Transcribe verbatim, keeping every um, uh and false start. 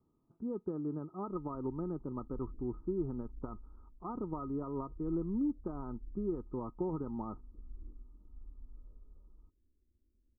Tieteellinen arvailumenetelmä perustuu siihen, että arvailijalla ei ole mitään tietoa kohdemaasta.